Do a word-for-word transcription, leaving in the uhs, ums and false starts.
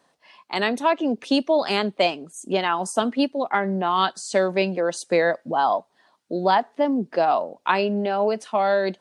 And I'm talking people and things. You know, some people are not serving your spirit well. Let them go. I know it's hard